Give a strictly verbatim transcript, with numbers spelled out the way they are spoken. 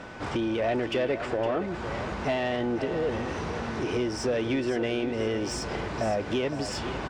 the energetic form, and uh, his uh, username is uh, Gibbs